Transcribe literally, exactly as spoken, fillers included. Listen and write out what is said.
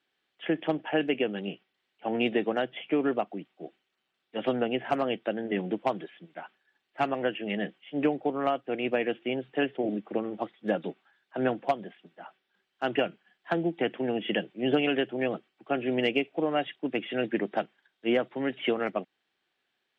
칠천팔백여 명이 격리되거나 치료를 받고 있고 여섯 명이 사망했다는 내용도 포함됐습니다. 사망자 중에는 신종 코로나 변이 바이러스인 스텔스 오미크론 확진자도 한 명 포함됐습니다. 한편 한국 대통령실은 윤석열 대통령은 북한 주민에게 코로나 십구 백신을 비롯한 의약품을 지원할 방법